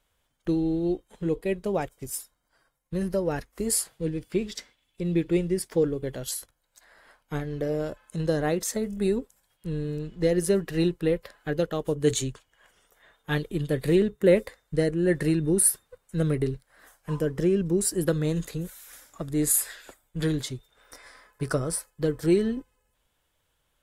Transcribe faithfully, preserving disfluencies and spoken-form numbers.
to locate the workpiece. Means the workpiece will be fixed in between these four locators. And uh, in the right side view, um, there is a drill plate at the top of the jig, and in the drill plate there is a drill bush in the middle, and the drill bush is the main thing of this drill jig, because the drill